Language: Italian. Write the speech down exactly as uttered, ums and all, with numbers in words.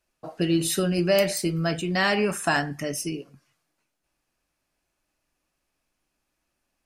Per il suo universo immaginario fantasy.